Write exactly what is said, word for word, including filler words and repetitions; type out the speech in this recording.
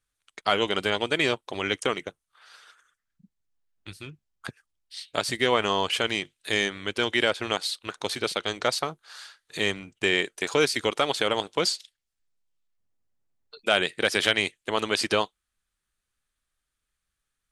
Algo que no tenga contenido, como electrónica. Ujú. Así que bueno, Johnny, eh, me tengo que ir a hacer unas, unas cositas acá en casa. Em, ¿te, te jodes si cortamos y hablamos después? Dale, gracias, Johnny. Te mando un besito.